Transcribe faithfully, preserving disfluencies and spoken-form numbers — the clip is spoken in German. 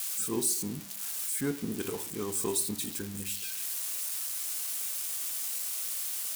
Fürsten führten jedoch ihre Fürstentitel nicht.